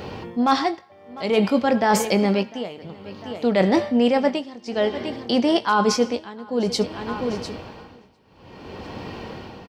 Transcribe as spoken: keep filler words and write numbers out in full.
മഹദ് രഘുബർ ദാസ് എന്ന വ്യക്തിയായിരുന്നു. തുടർന്ന് നിരവധി ഹർജികൾ ഇതേ ആവശ്യത്തെ അനുകൂലിച്ചും അനുകൂലിച്ചു